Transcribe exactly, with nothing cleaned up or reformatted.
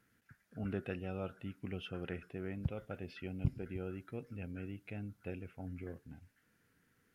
Un detallado artículo sobre este evento apareció en el periódico "The American Telephone Journal".